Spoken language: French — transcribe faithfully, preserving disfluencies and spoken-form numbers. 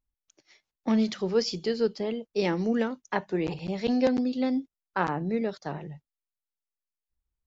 On y trouve aussi deux hôtels et un moulin appelé Heringelmühlen à Mühllertal.